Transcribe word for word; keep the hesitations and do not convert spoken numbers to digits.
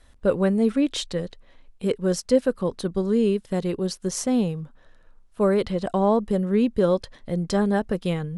but when they reached it, it was difficult to believe that it was the same, for it had all been rebuilt and done up again,